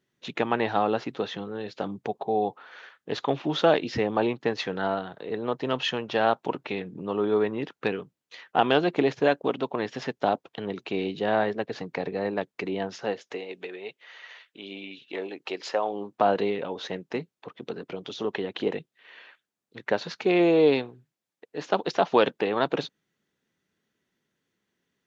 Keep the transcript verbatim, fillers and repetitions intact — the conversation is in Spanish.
sí que ha manejado la situación, está un poco, es confusa y se ve malintencionada. Él no tiene opción ya porque no lo vio venir, pero a menos de que él esté de acuerdo con este setup en el que ella es la que se encarga de la crianza de este bebé y él- que él sea un padre ausente, porque pues de pronto eso es lo que ella quiere. El caso es que está, está fuerte, una persona